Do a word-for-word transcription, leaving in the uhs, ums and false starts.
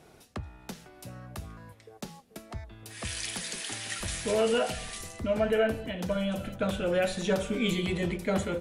Bu arada normal ben yani banyo yaptıktan sonra veya sıcak suyu iyice yedirdikten sonra